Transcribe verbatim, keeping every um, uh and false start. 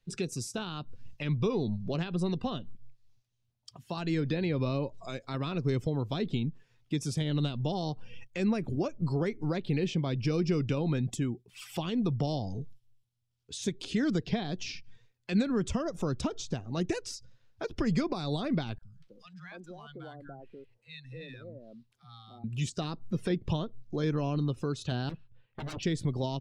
This gets a stop, and boom, what happens on the punt? Fadio Deniobo, ironically a former Viking, gets his hand on that ball. And, like, what great recognition by JoJo Domann to find the ball, secure the catch, and then return it for a touchdown. Like, that's that's pretty good by a linebacker. Undrafted linebacker, linebacker in him. Um, you stop the fake punt later on in the first half. Chase McLaughlin